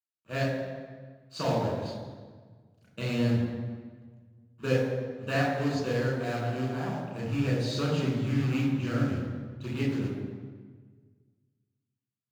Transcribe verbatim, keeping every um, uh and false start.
at Sawgrass. And that that was their avenue out. And he had such a unique journey to get to them.